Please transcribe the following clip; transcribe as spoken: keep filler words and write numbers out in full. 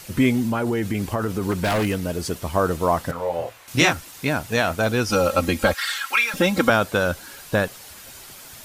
being my way of being part of the rebellion that is at the heart of rock and roll. Yeah, yeah, yeah. That is a, a big fact. What do you think about the that